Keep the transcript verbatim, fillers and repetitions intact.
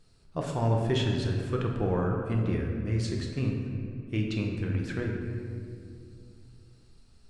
Afal fishes at Futtehpore, India, May sixteenth, eighteen thirty-three.